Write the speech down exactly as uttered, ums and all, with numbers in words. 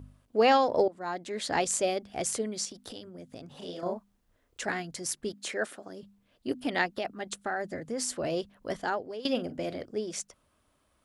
"Well, Old Rogers," I said, as soon as he came within hail, trying to speak cheerfully, "you cannot get much farther this way without waiting a bit at least."